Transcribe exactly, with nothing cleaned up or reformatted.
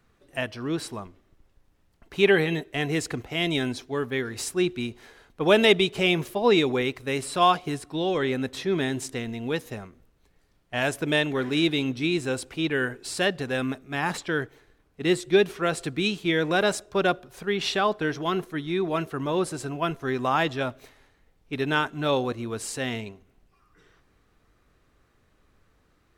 at Jerusalem. Peter and his companions were very sleepy, but when they became fully awake, they saw his glory and the two men standing with him. As the men were leaving Jesus, Peter said to them, "Master, it is good for us to be here. Let us put up three shelters, one for you, one for Moses, and one for Elijah." He did not know what he was saying.